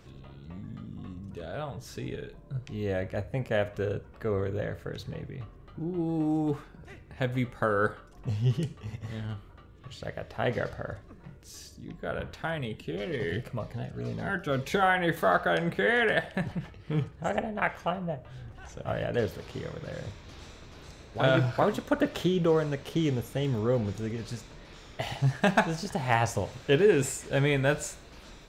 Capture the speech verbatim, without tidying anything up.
I don't see it. Yeah, I think I have to go over there first, maybe. Ooh, heavy purr. Yeah. It's like a tiger purr. It's, you got a tiny kitty. Come on, can I really not? That's a tiny fucking kitty. How can I not climb that? So, oh yeah, there's the key over there. Why, uh, would you, why would you put the key door and the key in the same room? It's just, it's just a hassle. It is. I mean, that's